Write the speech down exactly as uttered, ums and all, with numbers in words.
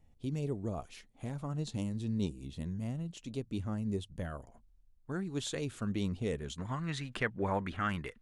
He made a rush, half on his hands and knees, and managed to get behind this barrel, where he was safe from being hit as long as he kept well behind it.